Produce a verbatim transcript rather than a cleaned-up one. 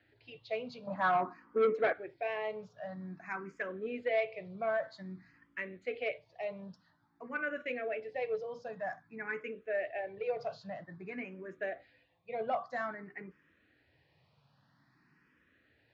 keep changing how we interact with fans and how we sell music and merch and and tickets. And one other thing I wanted to say was also that, you know, I think that um, Leo touched on it at the beginning, was that, you know, lockdown and, and